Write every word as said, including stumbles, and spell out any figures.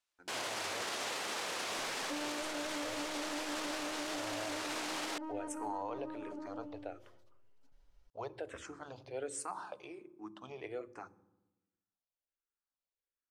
وهقول لك الاختيارات بتاعته وانت تشوف الاختيار الصح ايه وتقولي الاجابه بتاعته.